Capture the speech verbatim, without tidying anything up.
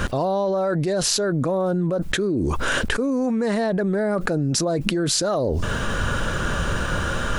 All our guests are gone but two, two mad Americans like yourself.